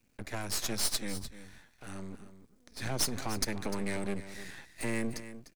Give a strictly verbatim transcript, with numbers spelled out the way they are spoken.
podcast just to um, to have some content going out, and and